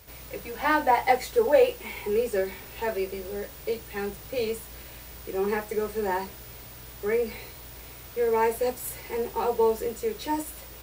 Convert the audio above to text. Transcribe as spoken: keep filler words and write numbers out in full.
if you have that extra weight, and these are heavy, these are eight pounds a piece, you don't have to go for that. Bring your biceps and elbows into your chest.